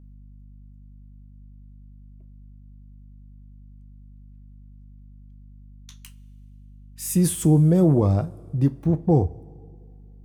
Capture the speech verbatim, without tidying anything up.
Síso mẹ́wàá di púpọ̀.